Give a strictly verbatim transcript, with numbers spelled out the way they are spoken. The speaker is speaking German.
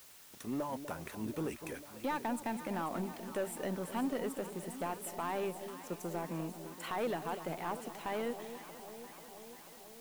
Von nachdenkenden Überlegen. Ja, ganz, ganz genau. Und das Interessante ist, dass dieses Jahr zwei sozusagen Teile hat. Der erste Teil